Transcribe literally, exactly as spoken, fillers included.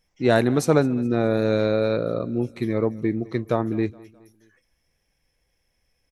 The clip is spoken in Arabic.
يعني مثلا آه، ممكن يا ربي ممكن تعمل ايه؟